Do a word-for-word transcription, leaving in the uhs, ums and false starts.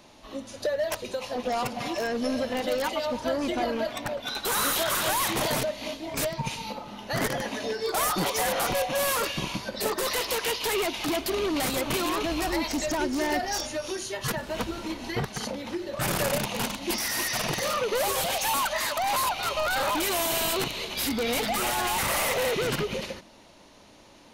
Et tout à l'heure, j'étais en train de faire euh, je me voudrais d'ailleurs parce que sinon il parle. Il y a tout le monde là, il y a Théo, on va voir une crise cardiaque. Je recherche la Batmobile verte, je l'ai vue depuis tout à l'heure. Je suis derrière.